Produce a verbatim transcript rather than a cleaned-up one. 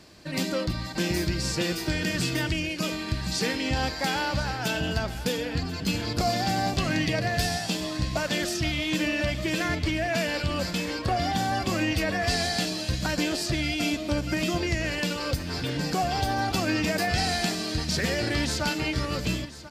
Me dice, tú eres mi amigo, se me acaba la fe. ¿Cómo le haré a decirle que la quiero? ¿Cómo le haré? Adiosito, tengo miedo. ¿Cómo le haré? Se reza mi